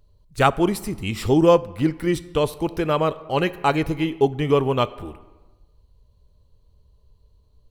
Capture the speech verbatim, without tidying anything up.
যা পরিস্থিতি, Sourav Gilchrist toss করতে নামার অনেক আগে থেকেই অগ্নিগর্ভ নাগপুর।